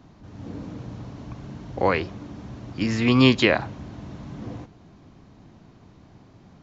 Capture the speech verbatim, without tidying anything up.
ой извините